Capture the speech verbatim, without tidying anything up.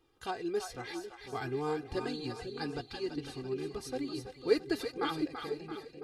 قائل مسرح وعنوان تميز عن بقية الفنون البصرية، ويتفق معه الأكاديمي